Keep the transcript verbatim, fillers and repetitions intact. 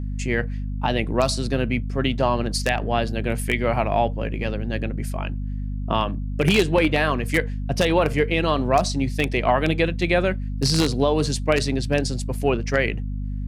year. I think Russ is going to be pretty dominant stat-wise, and they're going to figure out how to all play together, and they're going to be fine. Um, but he is way down. If you're, I'll tell you what, if you're in on Russ and you think they are going to get it together, this is as low as his pricing has been since before the trade.